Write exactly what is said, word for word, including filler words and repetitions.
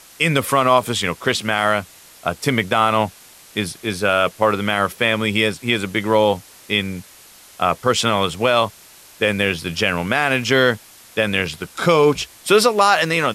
in the front office. You know, Chris Mara, uh, Tim McDonnell is is uh, part of the Mara family. He has he has a big role in uh, personnel as well. Then there's the general manager. Then there's the coach. So there's a lot, and you know,